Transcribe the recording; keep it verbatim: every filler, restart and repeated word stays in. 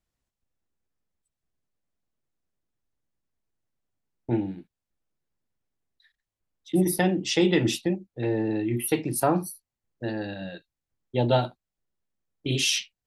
Hmm. Şimdi sen şey demiştin, e, yüksek lisans e, ya da iş.